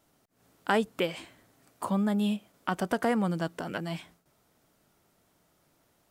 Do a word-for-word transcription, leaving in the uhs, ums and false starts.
愛ってこんなに温かいものだったんだね。